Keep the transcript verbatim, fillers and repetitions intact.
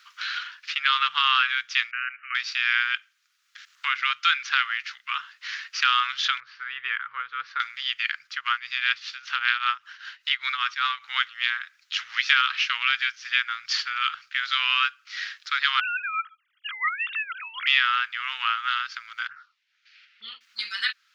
平常的话就简单做一些，或者说炖菜为主吧，想省时一点或者说省力一点，就把那些食材啊一股脑加到锅里面煮一下，熟了就直接能吃了。比如说昨天晚上面啊、牛肉丸啊什么的。嗯，你们那